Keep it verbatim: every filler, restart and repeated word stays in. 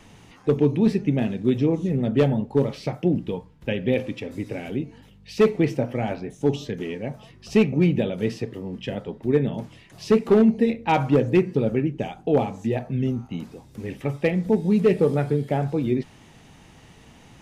Dopo due settimane e due giorni non abbiamo ancora saputo dai vertici arbitrali se questa frase fosse vera, se Guida l'avesse pronunciata oppure no, se Conte abbia detto la verità o abbia mentito. Nel frattempo Guida è tornato in campo ieri